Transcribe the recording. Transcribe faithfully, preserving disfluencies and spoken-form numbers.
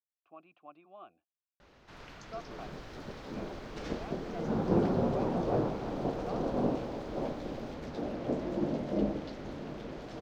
twenty twenty-one. Start time.